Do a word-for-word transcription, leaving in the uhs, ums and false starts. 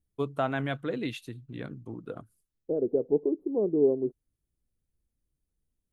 botar na minha playlist, Young Buddha. É, daqui a pouco eu te mando a música.